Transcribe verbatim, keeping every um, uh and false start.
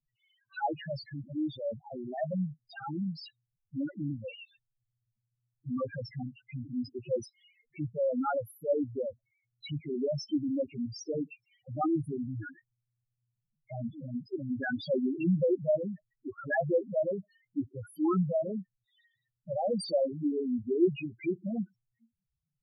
high-trust companies are eleven times more innovative than low-trust companies because people are not afraid to take a risk, even make a mistake, as long as they learn it. And, and, and um, so you innovate better, you collaborate better, you perform better, but also you engage your people,